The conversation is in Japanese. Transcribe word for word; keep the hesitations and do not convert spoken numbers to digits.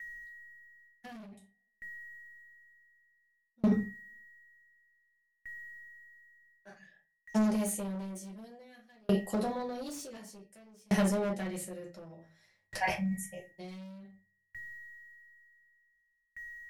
はい。うん。あ、そうですよね。自分のやはり子供の意思がしっかりし始めたりすると大変ですよね。